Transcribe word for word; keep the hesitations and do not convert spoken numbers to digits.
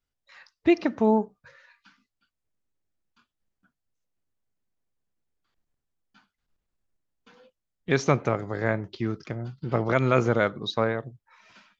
بيكي بو. يا اسطى انت بغبغان كيوت كمان، البغبغان الازرق القصير.